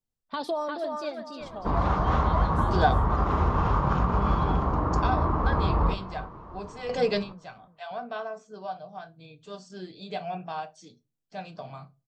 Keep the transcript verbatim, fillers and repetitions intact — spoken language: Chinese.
他说论剑记仇。是啊。嗯，啊，那你我跟你讲，我直接可以跟你讲了，两万八到四万的话，你就是以两万八计，这样你懂吗？